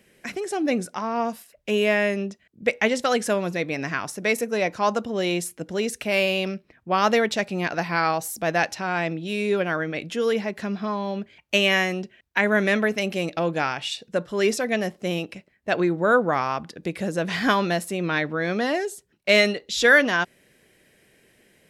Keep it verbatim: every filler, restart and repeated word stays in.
I think something's off. And I just felt like someone was maybe in the house. So basically I called the police. The police came while they were checking out the house. By that time, you and our roommate Julie had come home. And I remember thinking, oh gosh, the police are going to think that we were robbed because of how messy my room is. And sure enough,